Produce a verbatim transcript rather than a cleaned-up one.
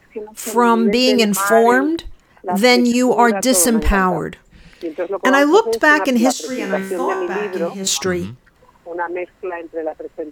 from being informed, then you are disempowered. And I looked back in history and I thought back in history.